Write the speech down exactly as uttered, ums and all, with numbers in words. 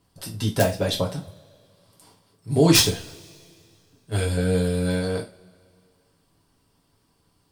Die, die tijd bij Sparta? Mooiste? Uh,